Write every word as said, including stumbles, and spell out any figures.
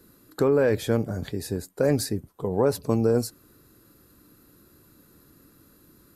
collection and his extensive correspondence